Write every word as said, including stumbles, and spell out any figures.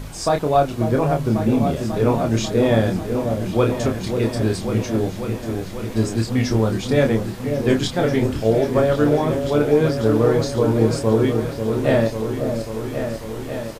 psychologically, they don't have the meme yet. They don't understand what it took to get to this mutual, this, this mutual understanding. They're just kind of being told by everyone what it is. They're learning slowly and slowly. And,